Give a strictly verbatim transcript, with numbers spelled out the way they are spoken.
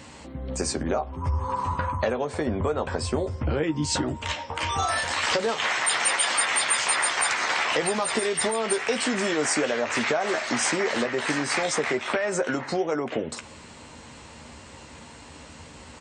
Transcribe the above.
C'est celui-là. Elle refait une bonne impression. Réédition. Très bien. Et vous marquez les points de étudie aussi à la verticale. Ici, la définition, c'était pèse le pour et le contre.